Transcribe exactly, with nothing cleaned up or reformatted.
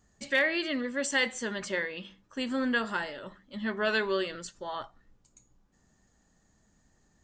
She is buried in Riverside Cemetery, Cleveland, Ohio, in her brother William's plot.